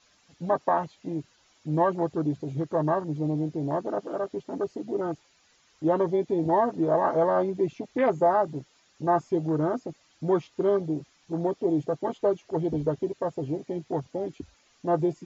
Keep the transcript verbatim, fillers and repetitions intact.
Uma parte que nós motoristas reclamávamos em noventa e nove era, era a questão da segurança. E a noventa e nove ela, ela investiu pesado na segurança, mostrando para o motorista a quantidade de corridas daquele passageiro, que é importante na decisão